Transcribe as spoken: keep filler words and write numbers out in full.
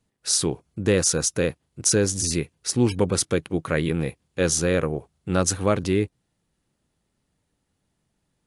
СУ, ДССТ, ЦСДЗ, Служба безпеки України, ес зе ер у, Нацгвардії,